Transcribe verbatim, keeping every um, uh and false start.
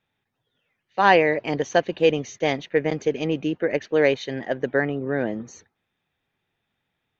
Fire and a suffocating stench prevented any deeper exploration of the burning ruins.